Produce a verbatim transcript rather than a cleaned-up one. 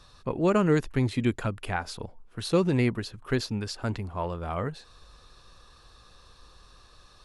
But what on earth brings you to Cub Castle? For so the neighbors have christened this hunting hall of ours.